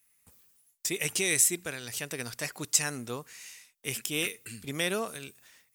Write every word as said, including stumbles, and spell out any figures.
Sí, hay que decir para la gente que nos está escuchando, es que primero el,